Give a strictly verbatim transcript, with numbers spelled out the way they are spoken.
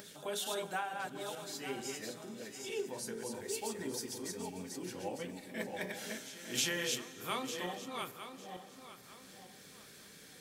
Qual é a sua idade? Certo? E você pode responder, se você é muito jovem. J'ai vingt ans.